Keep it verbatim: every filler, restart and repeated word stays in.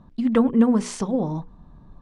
You don't know a soul.